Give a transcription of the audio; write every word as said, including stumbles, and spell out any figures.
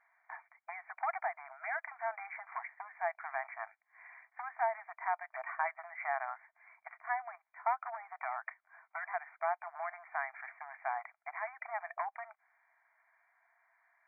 is supported by the American Foundation for Suicide Prevention. Suicide is a topic that hides in the shadows. It's time we talk away the dark, learn how to spot the warning signs for suicide, and how you can have an open